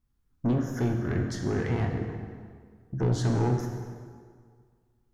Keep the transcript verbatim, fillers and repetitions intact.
New favorites were added, though some old